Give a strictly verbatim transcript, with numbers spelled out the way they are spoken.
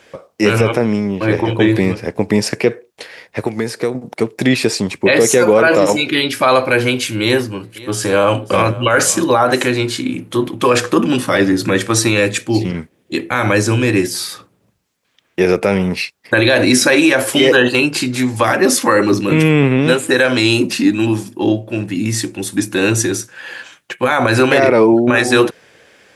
Exatamente, é recompensa. Recompensa que é, recompensa que é, o, que é o triste, assim, tipo, eu tô aqui Essa agora e tal. frasezinha que a gente fala pra gente mesmo, tipo assim, é uma, é uma maior cilada que a gente. Todo, to- acho que todo mundo faz isso, mas tipo assim, é tipo, Sim, ah, mas eu mereço. exatamente. Tá ligado? Isso aí E afunda a é, gente de várias formas, mano. Tipo, uhum, financeiramente, no, ou com vício, com substâncias. Tipo, ah, mas eu mereço. cara, Mas eu. o,